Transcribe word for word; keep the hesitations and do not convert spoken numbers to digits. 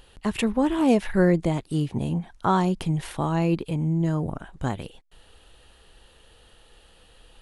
After what I have heard that evening, I confide in nobody.